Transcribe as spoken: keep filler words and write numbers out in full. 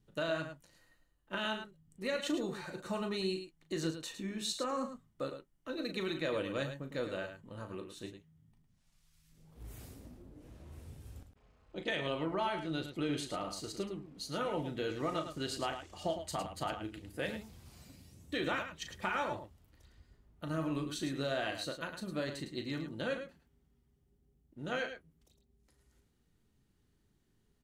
there. And the actual economy is a two-star, but I'm going to give it a go anyway. We'll go there. We'll have a look-see. Okay, well, I've arrived in this blue star system, so now all I'm going to do is run up to this, like, hot tub type looking thing. Do that, pow! And have a look-see there. So, activated idiom, nope. Nope.